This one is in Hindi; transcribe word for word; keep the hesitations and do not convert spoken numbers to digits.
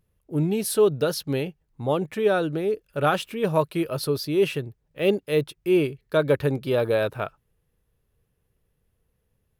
उन्नीस सौ दस में मॉन्ट्रियल में राष्ट्रीय hockey association, N H A का गठन किया गया था।